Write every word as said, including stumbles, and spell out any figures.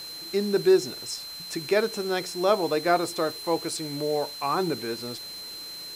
in the business. To get it to the next level, they got to start focusing more on the business.